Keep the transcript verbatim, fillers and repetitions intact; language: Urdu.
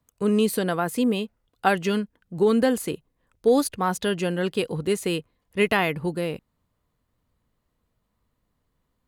انیس سو نواسی میں ارجن گوندل سے پوسٹ ماسٹر جنرل کے عہدے سے ریٹائرڈ ہو گئے ۔